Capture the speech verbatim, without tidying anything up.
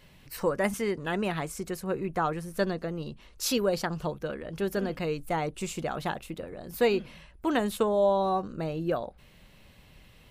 错，但是难免还是就是会遇到就是真的跟你气味相投的人，就真的可以再继续聊下去的人，所以不能说没有。